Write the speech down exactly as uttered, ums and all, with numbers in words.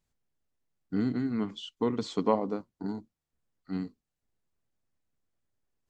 م- م، مش كل الصداع ده. م- م.